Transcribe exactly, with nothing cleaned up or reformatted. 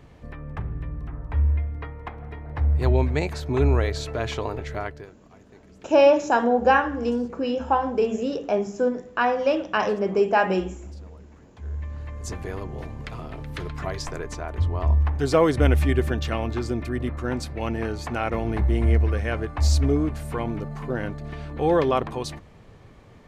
Yeah, what makes Moonrace special and attractive, I think, is K. Shanmugam, Lim Kui Hong Daisy, and Soon Ai Ling are in the database. It's available uh, for the price that it's at as well. There's always been a few different challenges in three D prints. One is not only being able to have it smooth from the print, or a lot of post